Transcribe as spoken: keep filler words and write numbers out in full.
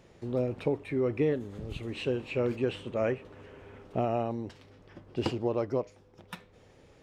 I'll uh, talk to you again, as we said, showed yesterday. Um, this is what I got